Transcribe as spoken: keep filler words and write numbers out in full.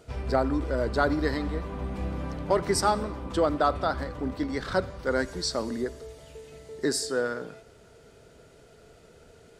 जारी रहेंगे और किसान जो अन्नदाता हैं उनके लिए हर तरह की सहूलियत इस